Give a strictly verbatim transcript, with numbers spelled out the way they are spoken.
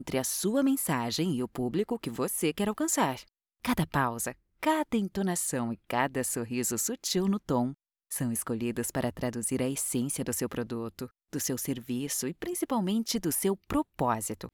entre a sua mensagem e o público que você quer alcançar. Cada pausa, cada entonação e cada sorriso sutil no tom são escolhidos para traduzir a essência do seu produto, do seu serviço e principalmente do seu propósito.